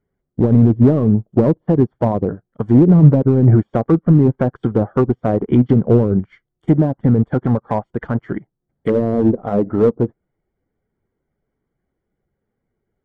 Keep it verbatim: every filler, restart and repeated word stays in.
When he was young, Welch said his father, a Vietnam veteran who suffered from the effects of the herbicide Agent Orange, kidnapped him and took him across the country. And I grew up with